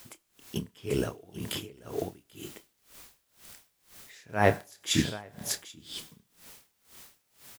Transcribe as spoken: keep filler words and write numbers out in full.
in den Keller, in den Keller oben geht. Schreibt, schreibt Geschichten.